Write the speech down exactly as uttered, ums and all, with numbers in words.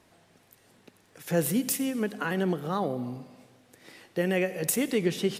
versieht sie mit einem Raum. Denn er erzählt die Geschichte